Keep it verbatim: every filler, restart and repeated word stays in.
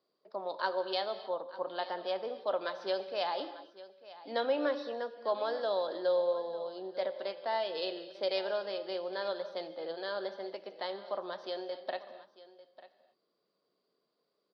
como agobiado por, por la cantidad de información que hay. No me imagino cómo lo, lo interpreta el cerebro de, de un adolescente, de un adolescente que está en formación de práctica.